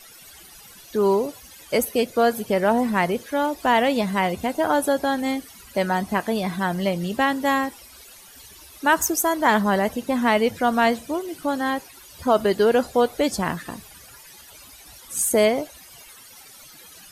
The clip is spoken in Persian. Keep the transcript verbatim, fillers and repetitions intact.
دو، اسکیت بازی که راه حریف را برای حرکت آزادانه به منطقه حمله می‌بندد، مخصوصاً در حالتی که حریف را مجبور می‌کند تا به دور خود بچرخد. سه،